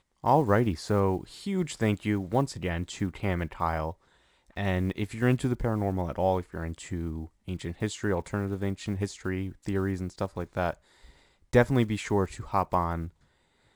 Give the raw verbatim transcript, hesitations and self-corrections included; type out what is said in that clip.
Alrighty, so huge thank you once again to Tam and Kyle. And if you're into the paranormal at all, if you're into ancient history, alternative ancient history, theories and stuff like that, definitely be sure to hop on